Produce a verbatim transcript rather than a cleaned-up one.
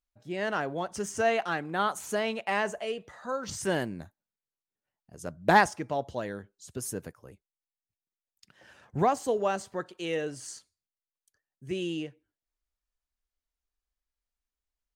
Again, I want to say I'm not saying as a person, as a basketball player specifically. Russell Westbrook is the